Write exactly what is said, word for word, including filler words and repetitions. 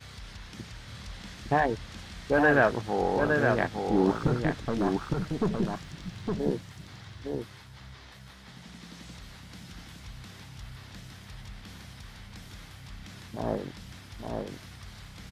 ใช่ก็เลยแบบโอ้โหก็เลยแบบอยากอยู่อยากเขาอยู่เขาอยากใช่ใช่